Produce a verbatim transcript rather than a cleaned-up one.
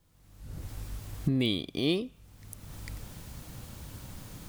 你